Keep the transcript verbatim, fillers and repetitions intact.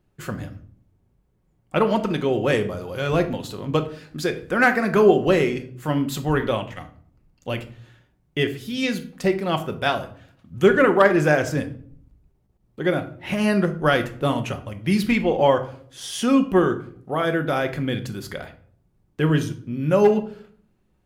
from him. I don't want them to go away, by the way. I like most of them, but I'm saying they're not going to go away from supporting Donald Trump. Like, if he is taken off the ballot, they're going to write his ass in. They're going to hand write Donald Trump. Like, these people are super ride or die committed to this guy. There is no